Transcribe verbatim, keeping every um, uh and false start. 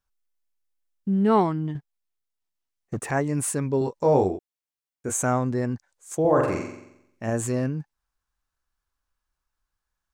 Non. Italian symbol O, the sound in forty, as in